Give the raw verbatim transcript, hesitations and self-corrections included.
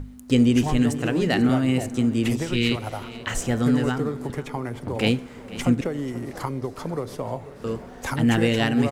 quien dirige nuestra vida, no es quien dirige hacia dónde vamos. ¿Okay? A navegar mejor